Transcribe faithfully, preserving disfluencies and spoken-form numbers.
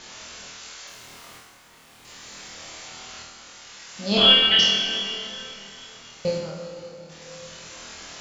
Нет.